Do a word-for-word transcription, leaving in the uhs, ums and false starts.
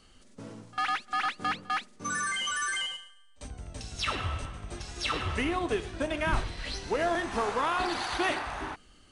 The field is thinning out. We're into round six.